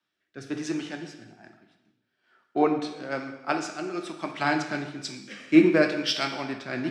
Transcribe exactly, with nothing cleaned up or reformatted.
dass wir diese Mechanismen einrichten. Und ähm, alles andere zur Compliance kann ich Ihnen zum gegenwärtigen Stand en Detail nicht